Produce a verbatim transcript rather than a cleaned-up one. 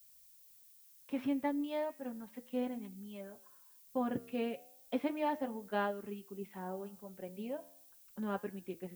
que sientan miedo, pero no se queden en el miedo, porque ese miedo a ser juzgado, ridiculizado o incomprendido no va a permitir que se